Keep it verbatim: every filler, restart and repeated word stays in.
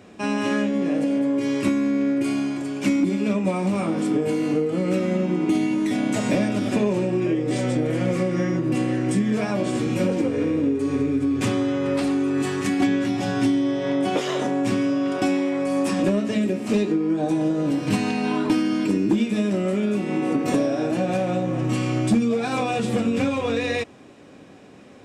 You know my heart's been burned, and the phone is turned two hours to nowhere. Nothing to figure out, leaving a room for doubt, two hours from nowhere.